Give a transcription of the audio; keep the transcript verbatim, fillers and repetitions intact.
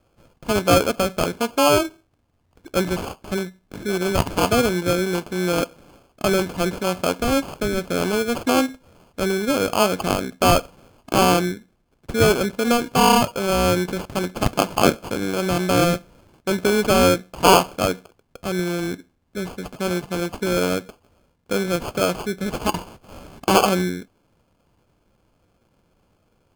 kind of out if I find something, and just kind of really not feel bad and really making the unintentional focus for your family this month. I mean, really all the time, but um, to really implement that and just kind of keep our hearts and remember when things are tough, like, I mean, this is twenty twenty-two, like, things are still super tough. Um,